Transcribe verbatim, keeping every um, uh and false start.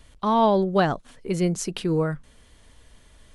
All wealth is insecure.